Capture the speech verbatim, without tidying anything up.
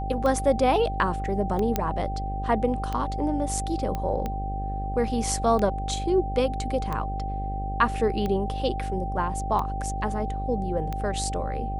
It was the day after the bunny rabbit had been caught in the mosquito hole, where he swelled up too big to get out, after eating cake from the glass box, as I told you in the first story.